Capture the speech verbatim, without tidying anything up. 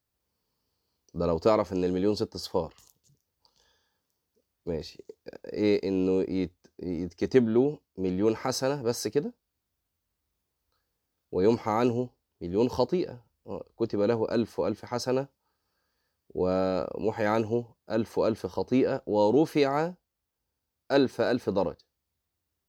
ده لو تعرف ان المليون ست صفار. ماشي، ايه انه يت... يتكتب له مليون حسنة بس كده، ويمحى عنه مليون خطيئة. كتب له ألف وألف حسنة ومحي عنه ألف وألف خطيئة ورفع ألف ألف درجة.